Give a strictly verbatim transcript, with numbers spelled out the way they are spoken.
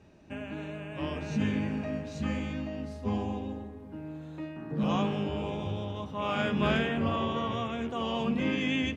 星星送，当我还没来到你